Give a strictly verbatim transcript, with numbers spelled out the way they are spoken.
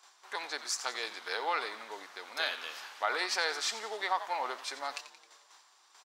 경제 비슷하게 이제 매월 내리는 거기 때문에 네네. 말레이시아에서 신규 고객 확보는 어렵지만